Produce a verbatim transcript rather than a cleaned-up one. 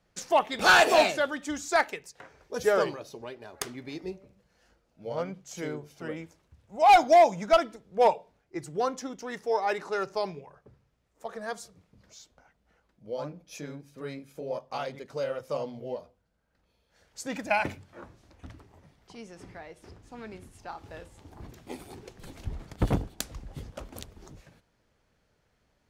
fucking smokes every two seconds. Let's Jerry. thumb wrestle right now. Can you beat me? One, two, three. Whoa, whoa, you gotta, whoa. It's one, two, three, four, I declare thumb war. Fucking have some respect. One, two, three, four, I declare a thumb war. Sneak attack. Jesus Christ. Someone needs to stop this.